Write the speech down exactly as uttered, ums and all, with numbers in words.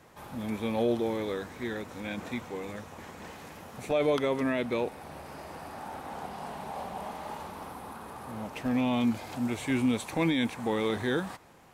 There's an old oiler here. It's an antique oiler. The flyball governor I built. I'll turn on, I'm just using this twenty inch boiler here.